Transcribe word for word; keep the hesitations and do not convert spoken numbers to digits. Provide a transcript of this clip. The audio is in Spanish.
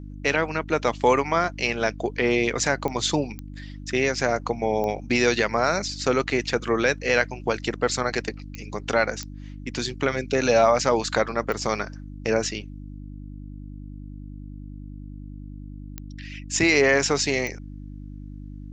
era una plataforma en la, cu- eh, o sea, como Zoom, ¿sí? O sea, como videollamadas, solo que Chatroulette era con cualquier persona que te encontraras y tú simplemente le dabas a buscar una persona, era así. Sí, eso sí,